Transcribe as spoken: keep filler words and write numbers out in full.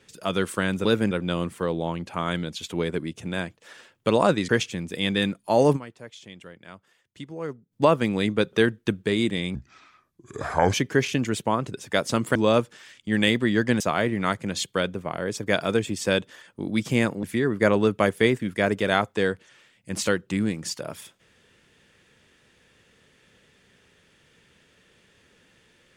other friends that live in I've known for a long time, and it's just a way that we connect. But a lot of these Christians, and in all of my text chains right now, people are lovingly, but they're debating, how should Christians respond to this? I've got some friends who love your neighbor, you're going to decide, you're not going to spread the virus. I've got others who said, we can't live fear, we've got to live by faith, we've got to get out there and start doing stuff.